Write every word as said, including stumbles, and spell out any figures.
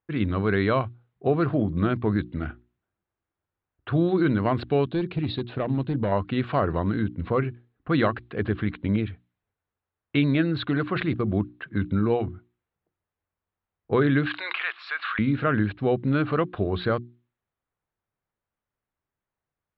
innover øya, over hodene på guttene. To undervannsbåter krysset fram og tilbake i farvannet utenfor, på jakt etter flyktninger. Ingen skulle få slippe bort uten lov. Og i luften kretset fly fra luftvåpnene for å påse at